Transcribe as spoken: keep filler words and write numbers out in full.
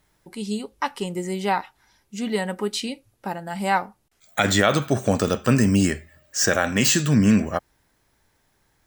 Rio a quem desejar. Juliana Poti, Paraná Real. Adiado por conta da pandemia, será neste domingo a